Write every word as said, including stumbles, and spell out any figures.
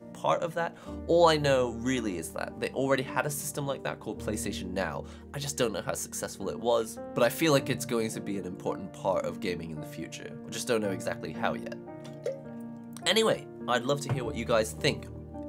part of that. All I know really is that they already had a system like that called PlayStation Now. I just don't know how successful it was, but I feel like it's going to be an important part of gaming in the future. I just don't know exactly how yet. Anyway, I'd love to hear what you guys think.